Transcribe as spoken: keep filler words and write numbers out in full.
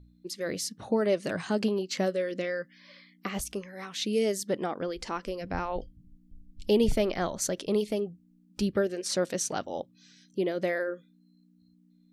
It's very supportive. They're hugging each other. They're asking her how she is, but not really talking about anything else, like anything deeper than surface level. You know, they're